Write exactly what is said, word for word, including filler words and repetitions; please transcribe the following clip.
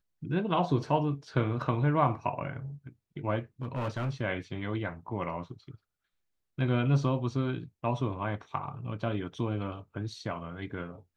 那个老鼠超的很很会乱跑哎、欸，我还我想起来以前有养过老鼠，是那个那时候不是老鼠很爱爬，然后家里有做一个很小的那个